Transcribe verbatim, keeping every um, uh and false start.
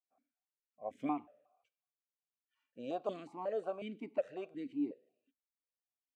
غفار. یہ تو آسمان و زمین کی تخلیق دیکھیے.